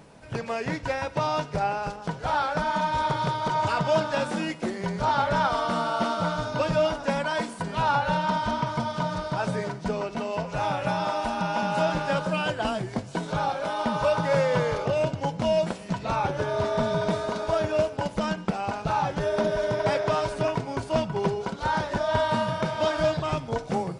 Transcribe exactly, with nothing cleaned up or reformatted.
ìmọ̀ yìí jẹ́ bọ́ọ̀gà. rárá. àbó ń jẹ síìkì. rárá. bóyá ó ń jẹ ráìsì. rárá. a sì ń jọ lọ. rárá. tó ń jẹ fried rice. rárá. ókè ó mu kóòkì. láàyè. bóyá ó mu fanta. láàyè. ẹgbẹ́ só mu sóbò. láàyè. bóyá ó má mu kùn.